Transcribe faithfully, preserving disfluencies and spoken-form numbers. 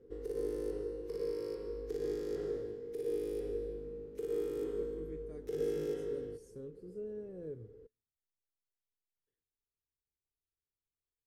Aproveitar aqui na cidade de Santos é